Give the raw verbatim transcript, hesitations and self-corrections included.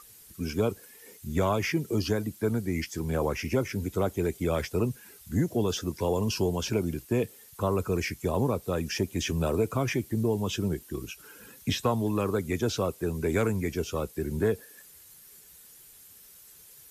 Rüzgar yağışın özelliklerini değiştirmeye başlayacak. Çünkü Trakya'daki yağışların büyük olasılıkla havanın soğumasıyla birlikte karla karışık yağmur, hatta yüksek kesimlerde kar şeklinde olmasını bekliyoruz. İstanbullarda gece saatlerinde, yarın gece saatlerinde